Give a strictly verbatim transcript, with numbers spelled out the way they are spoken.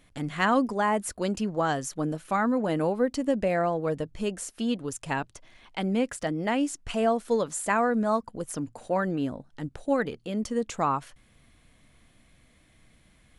And how glad Squinty was when the farmer went over to the barrel where the pig's feed was kept and mixed a nice pail full of sour milk with some cornmeal and poured it into the trough.